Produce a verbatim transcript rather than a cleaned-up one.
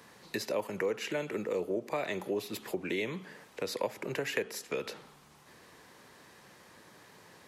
ist auch in Deutschland und Europa ein großes Problem, das oft unterschätzt wird.